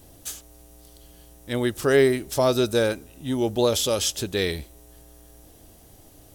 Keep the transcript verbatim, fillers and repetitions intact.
And we pray, Father, that you will bless us today.